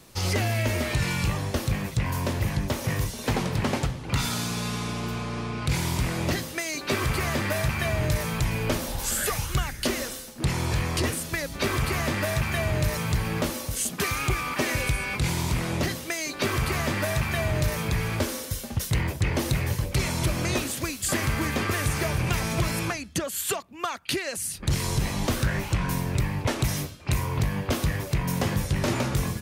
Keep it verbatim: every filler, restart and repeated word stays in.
Suck my kiss.